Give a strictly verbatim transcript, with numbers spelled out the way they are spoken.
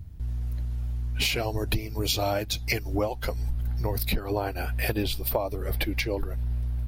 Shelmerdine resides in Welcome, North Carolina, and is the father of two children.